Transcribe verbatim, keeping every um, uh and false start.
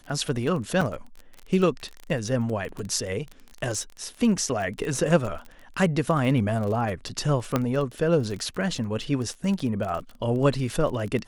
As for the old fellow, he looked, as M. White would say, as sphinx-like as ever. I'd defy any man alive to tell from the old fellow's expression what he was thinking about, or what he felt like at